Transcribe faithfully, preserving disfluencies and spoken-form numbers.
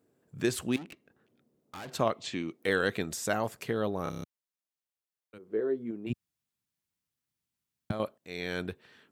This week, I talked to Eric in South Carolina. A very unique and